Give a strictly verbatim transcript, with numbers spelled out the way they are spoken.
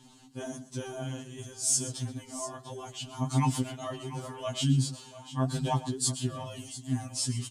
that uh, is attending our election? How confident are you that our elections are conducted securely and safely?